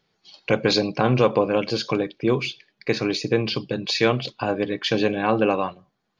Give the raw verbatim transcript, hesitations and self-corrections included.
Representants o apoderats dels col·lectius que sol·liciten subvencions a la Direcció General de la Dona.